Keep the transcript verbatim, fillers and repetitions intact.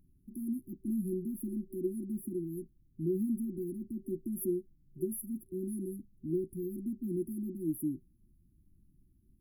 ਨੇ ਆਪਣੀ Hindi film career ਦੀ ਸ਼ੁਰੂਆਤ ਮੋਹਨਜੋਦੜੋ ਤੋਂ ਕੀਤੀ ਸੀ, ਜਿਸ ਵਿੱਚ ਉਹਨਾਂ ਨੇ ਲੋਥਾਰ ਦੀ ਭੂਮਿਕਾ ਨਿਭਾਈ ਸੀ।